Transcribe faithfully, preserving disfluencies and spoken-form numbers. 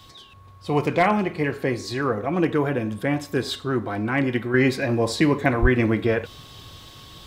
So with the dial indicator phase zeroed, I'm going to go ahead and advance this screw by ninety degrees and we'll see what kind of reading we get.